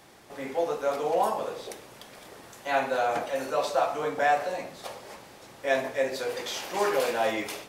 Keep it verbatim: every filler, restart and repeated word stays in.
people that they'll go along with us, and uh, and they'll stop doing bad things, and and it's an extraordinarily naive